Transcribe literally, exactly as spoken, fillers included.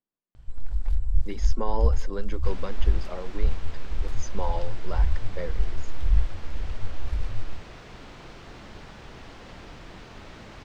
These small cylindrical bunches are winged with small black berries.